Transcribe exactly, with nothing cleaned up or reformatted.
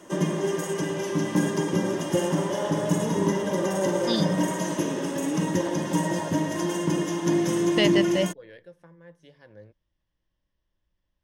嗯，对对对。我有一个贩卖机，还能